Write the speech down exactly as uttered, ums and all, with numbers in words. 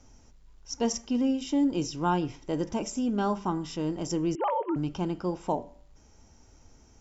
Speculation is rife that the taxi malfunctioned as a result of a mechanical fault.